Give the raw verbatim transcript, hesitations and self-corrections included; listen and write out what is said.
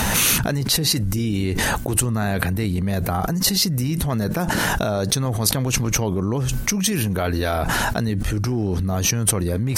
아니 칠십디 구조나야 간데 이메다 아니 칠십디 톤에다 어 저는 호스장 보시고 저걸로 쭉지른 갈이야 아니 뷰루 나션 소리야 믹스